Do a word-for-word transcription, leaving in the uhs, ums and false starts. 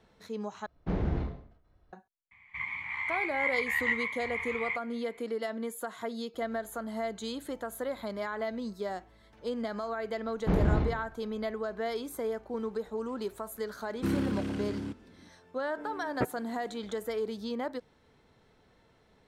محمد. قال رئيس الوكالة الوطنية للأمن الصحي كمال صنهاجي في تصريح إعلامي إن موعد الموجة الرابعة من الوباء سيكون بحلول فصل الخريف المقبل. وطمأن صنهاجي الجزائريين